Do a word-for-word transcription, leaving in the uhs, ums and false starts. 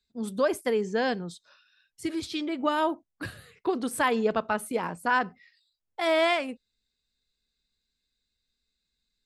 uns dois, três anos se vestindo igual quando saía para passear, sabe? É,